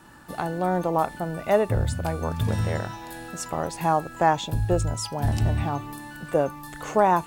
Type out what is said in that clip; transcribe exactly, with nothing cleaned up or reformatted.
I learned a lot from the editors that I worked with there as far as how the fashion business went and how the craft